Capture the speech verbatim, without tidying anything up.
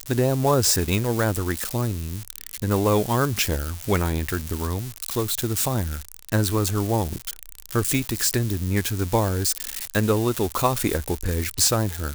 Madame was sitting, or rather reclining, in a low armchair when I entered the room, close to the fire, as was her wont, her feet extended near to the bars, and a little coffee equipage beside her.